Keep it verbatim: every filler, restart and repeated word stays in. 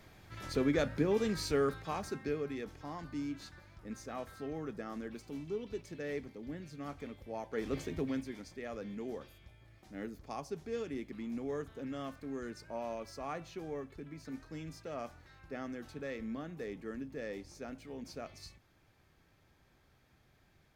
So we got building surf, possibility of Palm Beach in South Florida down there just a little bit today, but the winds are not going to cooperate. It looks like the winds are going to stay out of the north. Now, there's a possibility it could be north enough to where it's uh, side shore, could be some clean stuff down there today, Monday during the day, central and south.